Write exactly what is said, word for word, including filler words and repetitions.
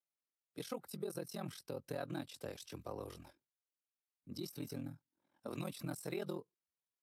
Пишу к тебе за тем, что ты одна читаешь, чем положено. Действительно, в ночь на среду